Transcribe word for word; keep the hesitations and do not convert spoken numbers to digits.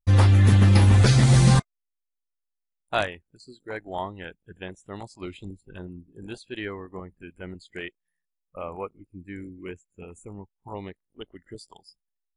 Hi, this is Greg Wong at Advanced Thermal Solutions, and in this video we're going to demonstrate uh, what we can do with uh, thermochromic liquid crystals.